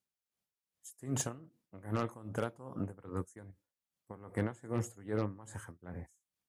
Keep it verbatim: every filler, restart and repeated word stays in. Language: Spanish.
Stinson ganó el contrato de producción, por lo que no se construyeron más ejemplares.